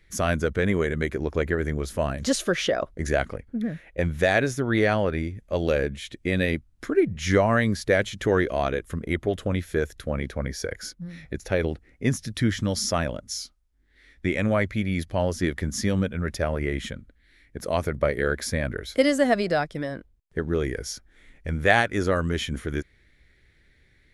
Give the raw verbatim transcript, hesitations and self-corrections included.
signs up anyway to make it look like everything was fine. Just for show. Exactly. Mm-hmm. And that is the reality alleged in a pretty jarring statutory audit from April twenty-fifth, twenty twenty-six. Mm. It's titled Institutional Silence, the N Y P D's Policy of Concealment and Retaliation. It's authored by Eric Sanders. It is a heavy document. It really is. And that is our mission for this